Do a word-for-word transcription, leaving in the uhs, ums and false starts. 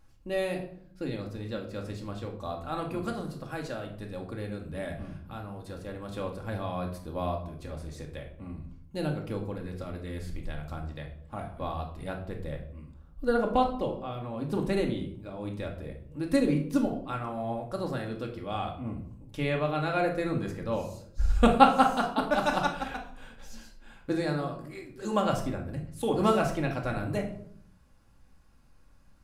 でそういうの普通にじゃあ打ち合わせしましょうか、あの今日加藤さんちょっと歯医者行ってて遅れるんで、うん、あの打ち合わせやりましょうって、はいはいっつってわーって打ち合わせしてて、うん、でなんか今日これですあれですみたいな感じで、はい、わーってやってて、うん、でなんかパッとあのいつもテレビが置いてあって、でテレビいつもあの加藤さんいる時は、うん、競馬が流れてるんですけど別にあの馬が好きなんでね、そうです、馬が好きな方なんで